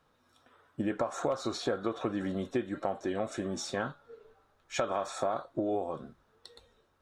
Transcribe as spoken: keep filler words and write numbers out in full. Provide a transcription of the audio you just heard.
Il est parfois associé à d'autres divinités du panthéon phénicien, Shadrapha ou Horon.